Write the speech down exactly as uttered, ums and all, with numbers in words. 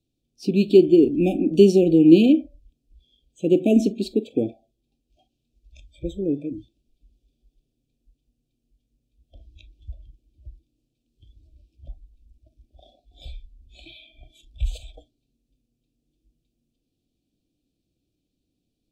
Celui qui est désordonné, ça dépanne, c'est plus que trois. Je ne l'avais pas dit.